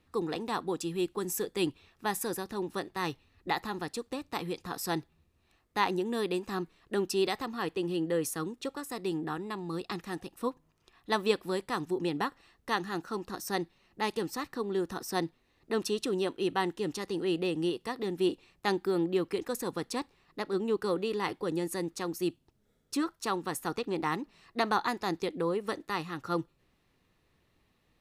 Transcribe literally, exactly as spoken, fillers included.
cùng lãnh đạo Bộ Chỉ huy Quân sự tỉnh và Sở Giao thông Vận tải đã thăm và chúc Tết tại huyện Thọ Xuân. Tại những nơi đến thăm, đồng chí đã thăm hỏi tình hình đời sống, chúc các gia đình đón năm mới an khang thịnh phúc. Làm việc với Cảng vụ miền Bắc, Cảng hàng không Thọ Xuân, Đài kiểm soát không lưu Thọ Xuân, đồng chí chủ nhiệm Ủy ban Kiểm tra Tỉnh ủy đề nghị các đơn vị tăng cường điều kiện cơ sở vật chất, đáp ứng nhu cầu đi lại của nhân dân trong dịp trước, trong và sau Tết Nguyên đán, đảm bảo an toàn tuyệt đối vận tải hàng không.